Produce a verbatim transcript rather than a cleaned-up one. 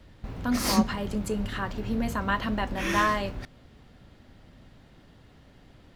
ต้องขออภัยจริงๆค่ะที่พี่ไม่สามารถทำแบบนั้นได้